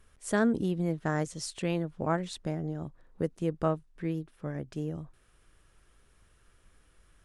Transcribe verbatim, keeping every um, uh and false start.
Some even advise a strain of Water Spaniel with the above breed for ideal.